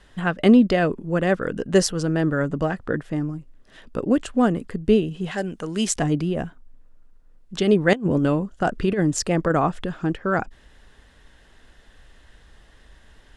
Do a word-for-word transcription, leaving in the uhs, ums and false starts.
have any doubt whatever that this was a member of the blackbird family, but which one it could be he hadn't the least idea. Jenny Wren will know, thought Peter, and scampered off to hunt her up.